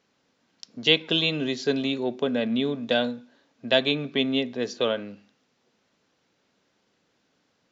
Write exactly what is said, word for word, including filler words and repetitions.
Jacquelyn recently opened a new Daging Penyet restaurant